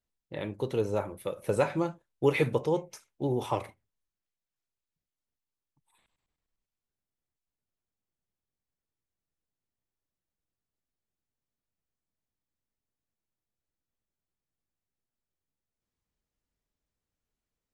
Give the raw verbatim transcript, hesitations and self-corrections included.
يعني من كتر الزحمه، ف- فزحمه وريحه بطاط وحر.